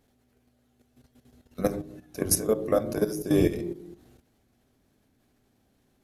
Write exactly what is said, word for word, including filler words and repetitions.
La tercera planta es de